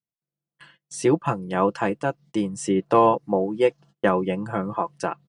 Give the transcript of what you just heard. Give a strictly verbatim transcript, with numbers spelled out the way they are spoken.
小朋友睇得電視多冇益又影響學習